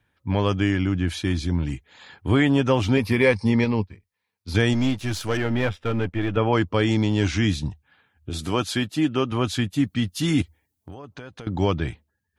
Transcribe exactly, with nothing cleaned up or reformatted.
молодые люди всей земли. Вы не должны терять ни минуты. Займите свое место на передовой по имени жизнь. С двадцати до двадцати пяти — вот это годы.